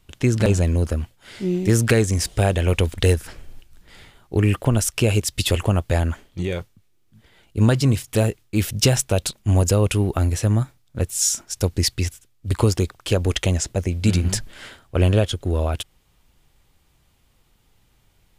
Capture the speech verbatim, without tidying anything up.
these guys I know them. Mm. These guys inspired a lot of death. Ulikuwa nasikia hate speech walikuwa napeana. Yeah. Imagine if that, if just that moja wao tu angesema let's stop this peace because they care about Kenya, but they didn't. Mm-hmm. Waliendelea tu kuua watu.